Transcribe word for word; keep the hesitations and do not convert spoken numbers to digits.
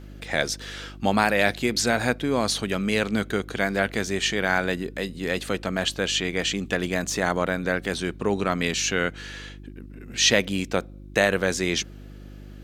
Ma már elképzelhető az, hogy a mérnökök rendelkezésére áll egy, egy, egyfajta mesterséges intelligenciával rendelkező program, és segít a tervezés.